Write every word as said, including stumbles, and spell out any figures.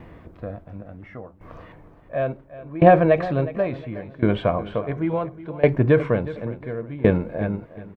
and, and the shore. And, and we have an excellent place here in Curaçao. So if we want to make the difference in the Caribbean and, and